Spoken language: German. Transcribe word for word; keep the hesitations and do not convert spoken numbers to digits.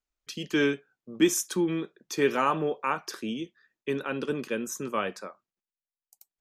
Titel Bistum Teramo Atri in anderen Grenzen weiter.